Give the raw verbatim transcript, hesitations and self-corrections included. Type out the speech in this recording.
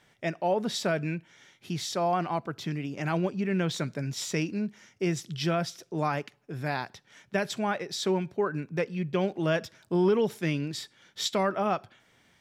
And all of a sudden, he saw an opportunity. And I want you to know something. Satan is just like that. That's why it's so important that you don't let little things start up